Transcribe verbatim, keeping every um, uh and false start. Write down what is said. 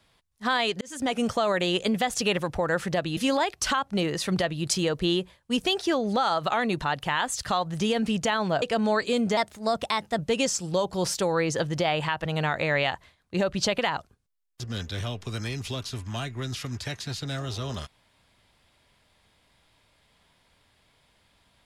Hi, this is Megan Cloherty, investigative reporter for W. If you like top news from W T O P, we think you'll love our new podcast called the D M V Download. Take a more in-depth look at the biggest local stories of the day happening in our area. We hope you check it out. To help with an influx of migrants from Texas and Arizona.